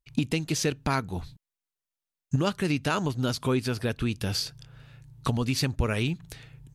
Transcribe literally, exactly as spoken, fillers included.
e tem que ser pago. Não acreditamos nas coisas gratuitas. Como dizem por aí,